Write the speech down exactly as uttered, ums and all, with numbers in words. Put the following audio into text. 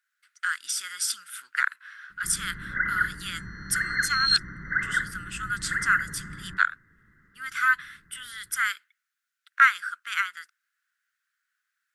呃一些的幸福感，而且呃也增加了就是怎么说呢，成长的经历吧，因为他就是在爱和被爱的